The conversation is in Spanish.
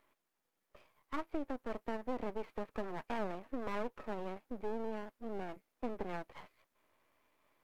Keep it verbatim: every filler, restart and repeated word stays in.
Ha sido portada de revistas como Elle, Marie Claire, Dunia y Men, entre otras.